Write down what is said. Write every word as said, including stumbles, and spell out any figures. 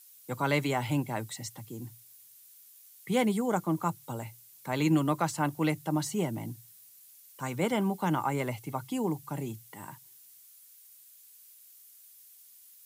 joka leviää henkäyksestäkin. Pieni juurakon kappale tai linnun nokassaan kuljettama siemen tai veden mukana ajelehtiva kiulukka riittää.